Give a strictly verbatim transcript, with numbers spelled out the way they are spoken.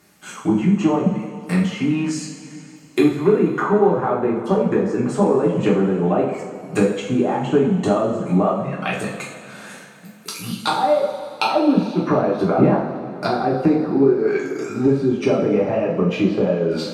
Would you join me? And she's, it was really cool how they played this, and this whole relationship, I really like that she actually does love him, I think. I I was surprised about yeah. that. I think uh, this is jumping ahead when she says,